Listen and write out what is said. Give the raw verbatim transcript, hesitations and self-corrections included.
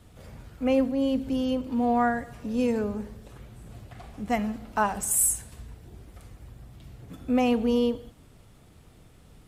May we be more you than us. May we